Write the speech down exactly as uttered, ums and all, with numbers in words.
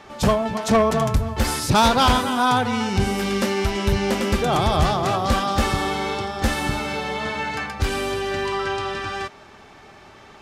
처음처럼 사랑하리라.